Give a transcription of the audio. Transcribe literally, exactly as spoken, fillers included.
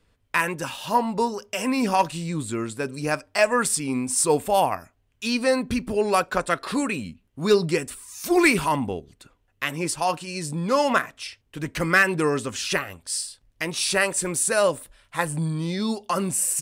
and humble any hockey users that we have ever seen so far. Even people like Katakuri will get fully humbled, and his hockey is no match to the commanders of Shanks. And Shanks himself has new unseen